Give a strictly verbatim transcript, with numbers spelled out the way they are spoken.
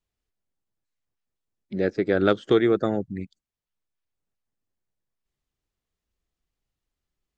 जैसे क्या, love story बताऊं अपनी?